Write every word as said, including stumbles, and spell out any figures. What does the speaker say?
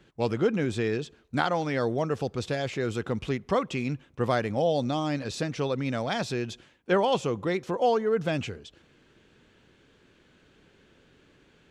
Well, the good news is, not only are wonderful pistachios a complete protein, providing all nine essential amino acids, they're also great for all your adventures.